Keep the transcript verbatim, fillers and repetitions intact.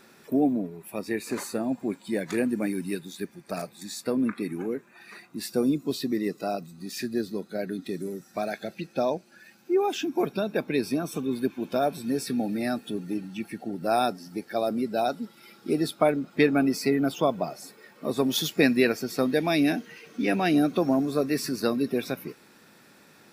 como fazer sessão, porque a grande maioria dos deputados estão no interior, estão impossibilitados de se deslocar do interior para a capital, e eu acho importante a presença dos deputados nesse momento de dificuldades, de calamidade, eles permanecerem na sua base. Nós vamos suspender a sessão de amanhã e amanhã tomamos a decisão de terça-feira.